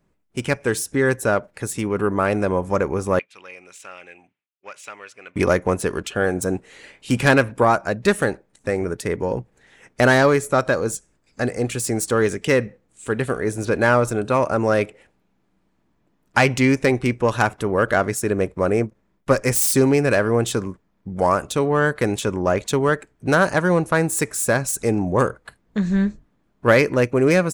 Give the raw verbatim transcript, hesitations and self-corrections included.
he kept their spirits up because he would remind them of what it was like to lay in the sun and what summer's going to be like once it returns. And he kind of brought a different thing to the table. And I always thought that was an interesting story as a kid for different reasons. But now as an adult, I'm like, I do think people have to work, obviously, to make money. But assuming that everyone should want to work and should like to work, not everyone finds success in work. Mm-hmm. Right? Like when we have a